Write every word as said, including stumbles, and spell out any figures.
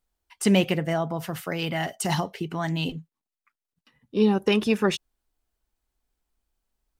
to make it available for free to, to help people in need. You know, thank you for